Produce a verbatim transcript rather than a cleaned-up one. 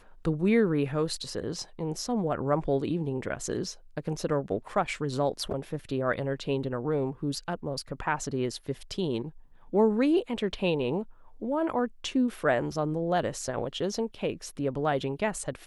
The weary hostesses, in somewhat rumpled evening dresses, a considerable crush results when fifty are entertained in a room whose utmost capacity is fifteen, were re-entertaining one or two friends on the lettuce sandwiches and cakes the obliging guests had